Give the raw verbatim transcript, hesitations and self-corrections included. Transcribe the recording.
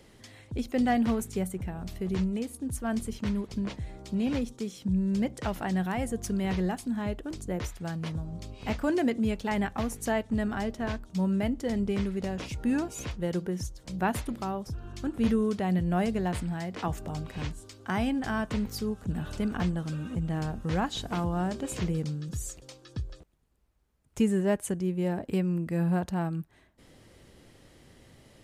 Ich bin dein Host Jessica. Für die nächsten zwanzig Minuten nehme ich dich mit auf eine Reise zu mehr Gelassenheit und Selbstwahrnehmung. Erkunde mit mir kleine Auszeiten im Alltag, Momente, in denen du wieder spürst, wer du bist, was du brauchst und wie du deine neue Gelassenheit aufbauen kannst. Ein Atemzug nach dem anderen in der Rush-Hour des Lebens. Diese Sätze, die wir eben gehört haben,